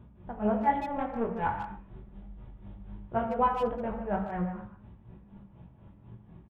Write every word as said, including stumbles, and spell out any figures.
แต่มันก็แค่ช่วงวันหยุดอะแล้วทุกวันกูจะไปคุยกับใครวะ